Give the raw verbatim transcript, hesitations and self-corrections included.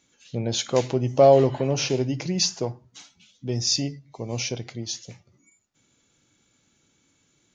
Non è scopo di Paolo conoscere di Cristo, bensì conoscere Cristo.